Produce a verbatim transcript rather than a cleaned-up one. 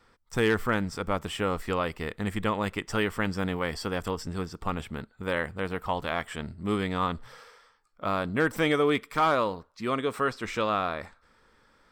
Tell your friends about the show if you like it. And if you don't like it, tell your friends anyway, so they have to listen to it as a punishment. There. There's our call to action. Moving on. Uh, nerd thing of the week. Kyle, do you want to go first or shall I?